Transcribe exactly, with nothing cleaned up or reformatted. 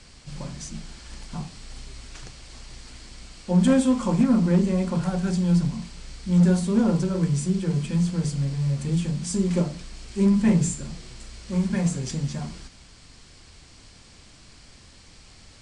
关系。好，我们就会说 coherent gradient echo 它的特性就是什么？你的所有的这个 residual transverse magnetization 是一个 in phase 的 in phase 的现象。